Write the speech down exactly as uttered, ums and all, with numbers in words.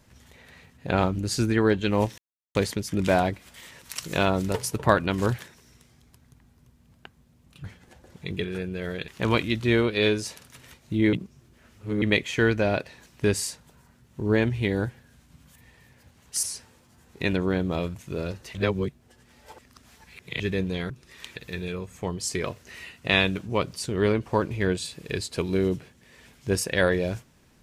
Um, this is the original. Placements in the bag. Um, that's the part number. And get it in there. And what you do is you, you make sure that this rim here is in the rim of the table. Get it in there, and it'll form a seal. And what's really important here is is to lube this area